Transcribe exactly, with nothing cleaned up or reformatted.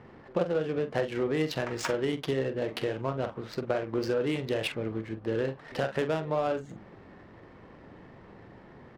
با توجه به تجربه چند ساله‌ای که در کرمان در خصوص برگزاری این جشنواره وجود داره، تقریبا ما از